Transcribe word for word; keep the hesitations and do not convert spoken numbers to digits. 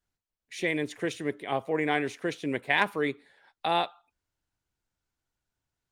Shannon's Christian, uh, 49ers Christian McCaffrey. Uh,